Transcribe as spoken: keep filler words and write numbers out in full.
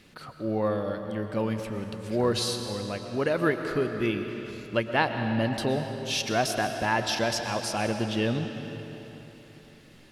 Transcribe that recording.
or you're going through a divorce, or like whatever it could be, like that mental stress, that bad stress outside of the gym,